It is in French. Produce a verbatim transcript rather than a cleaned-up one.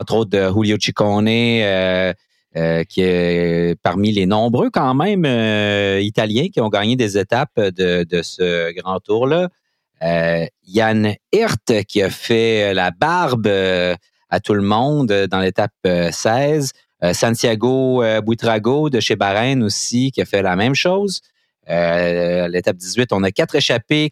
entre autres de Julio Ciccone, euh, euh, qui est parmi les nombreux quand même euh, Italiens qui ont gagné des étapes de, de ce grand tour-là. Euh, Jan Hirt qui a fait la barbe euh, à tout le monde dans l'étape euh, seize. Euh, Santiago euh, Buitrago de chez Bahreïn aussi qui a fait la même chose. Euh, à l'étape dix-huit, on a quatre échappés